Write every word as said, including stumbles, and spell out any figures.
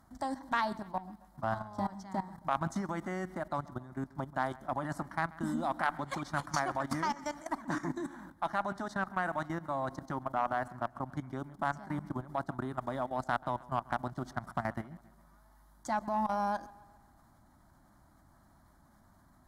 tư bay thì vòng bà mình chia với thế thì tao chỉ mình được mình đây ở bên sông Kham cứ ở cam bốn châu nam Khmer là bao nhiêu ở cam bốn châu nam Khmer là bao nhiêu có chân châu mà đào đây sầm đập không pin dưới ban stream chỉ mình bao chấm riêng là mấy ở bao xa to nó cam bốn châu nam Khmer thế chào bông